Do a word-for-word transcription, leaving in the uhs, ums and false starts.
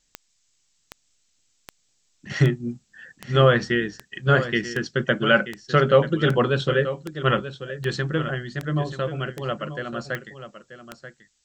No, es, es, no, es que es espectacular. Sobre todo porque el borde suele, bueno, yo siempre, a mí siempre me ha gustado comer como la parte de la masa que,